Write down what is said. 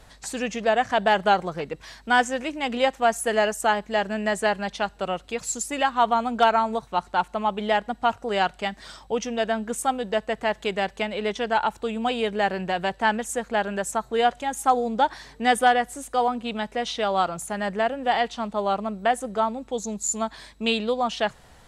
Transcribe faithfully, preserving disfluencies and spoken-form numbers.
sürücülərə xəbərdarlıq edib. Nazirlik nəqliyyat vasitələri sahiblərinin nəzərinə çatdırır ki, xüsusilə havanın qaranlıq vaxtı avtomobillərini parklayarkən, o cümlədən qısa müddətdə tərk edərkən, eləcə də avtoyuma yerlərində və təmir sexlərində saxlayarkən salonda nəzarətsiz qalan qiymətli əşyaların, sənədlərin və əl çantalarının bəzi qanun pozuntusuna meyilli olan şəxslər